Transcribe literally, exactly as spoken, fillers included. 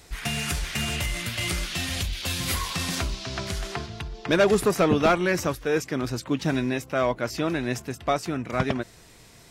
Me da gusto saludarles a ustedes que nos escuchan en esta ocasión, en este espacio en Radio